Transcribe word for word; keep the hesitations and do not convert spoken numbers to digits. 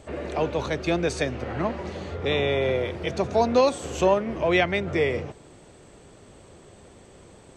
autogestión de centros, ¿no? Eh, estos fondos son obviamente